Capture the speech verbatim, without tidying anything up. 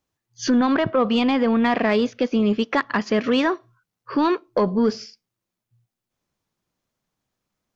Su nombre proviene de una raíz que significa hacer ruido, hum o buzz.